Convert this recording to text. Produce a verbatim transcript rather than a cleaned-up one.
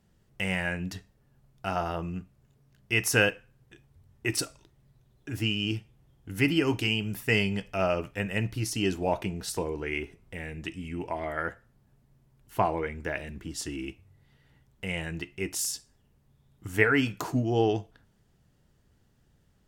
and um, it's a it's the video game thing of an N P C is walking slowly and you are following that N P C, and it's very cool